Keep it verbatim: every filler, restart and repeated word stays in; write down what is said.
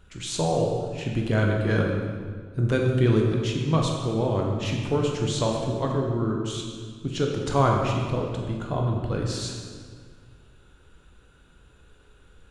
To Saul, she began again, and then feeling that she must go on, she forced herself to utter words which at the time she felt to be commonplace.